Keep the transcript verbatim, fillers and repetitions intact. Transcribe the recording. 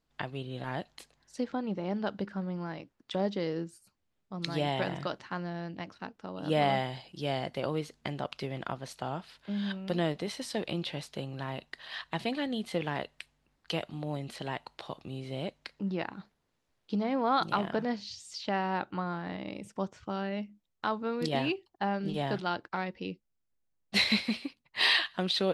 I really liked. So funny, they end up becoming like judges on like Britain's Yeah. Got Talent, X Factor, whatever. Yeah, yeah, they always end up doing other stuff. But Mm-hmm. no, this is so interesting. Like, I think I need to like get more into like pop music. Yeah. You know what? I'm Yeah. gonna sh- share my Spotify album with Yeah. you. Um, good Yeah. luck, R I P I'm sure